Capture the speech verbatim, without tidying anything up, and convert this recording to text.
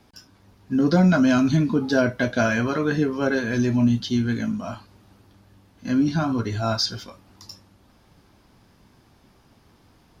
ނުދަންނަ މި އަންހެން ކުއްޖާއަށްޓަކައި އެވަރުގެ ހިތްވަރެއް އެލިމުނީ ކީއްވެގެންބާ؟ އެމީހާ ހުރި ހާސްވެފަ